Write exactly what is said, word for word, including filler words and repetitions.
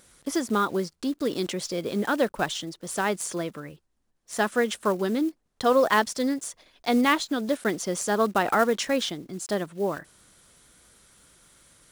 Missus Mott was deeply interested in other questions besides slavery. Suffrage for women, total abstinence, and national differences settled by arbitration instead of war.